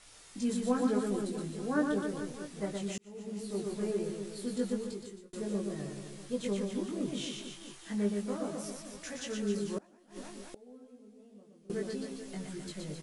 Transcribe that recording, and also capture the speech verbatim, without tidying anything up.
It is wonderful to me, wonderful that you should be so brave, so devoted to your fellow man. Yet you're English, and I thought treachery is right, all in the name of liberty and fraternity.